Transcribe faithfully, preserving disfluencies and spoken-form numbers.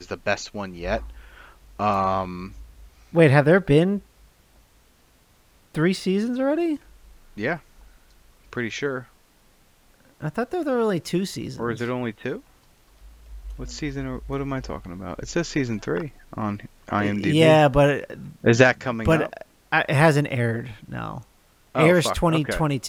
is the best one yet. Um, Wait, have there been three seasons already? Yeah, pretty sure. I thought there were only two seasons. Or is it only two? What season? What am I talking about? It says season three on IMDb. Yeah, but is that coming but up? It hasn't aired. No, oh, airs twenty twenty-two.